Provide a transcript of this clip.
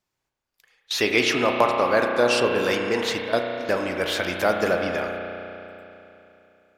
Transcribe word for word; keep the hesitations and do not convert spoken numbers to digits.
Segueix una porta oberta sobre la immensitat i la universalitat de la vida.